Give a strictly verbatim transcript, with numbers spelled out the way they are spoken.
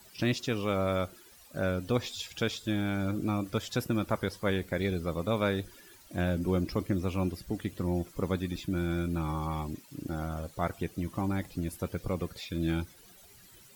szczęście, że dość wcześnie, na dość wczesnym etapie swojej kariery zawodowej byłem członkiem zarządu spółki, którą wprowadziliśmy na parkiet New Connect i niestety produkt się nie,